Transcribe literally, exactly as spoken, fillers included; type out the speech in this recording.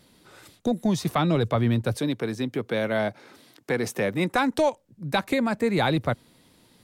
con cui si fanno le pavimentazioni, per esempio per, per esterni. Intanto, da che materiali parliamo?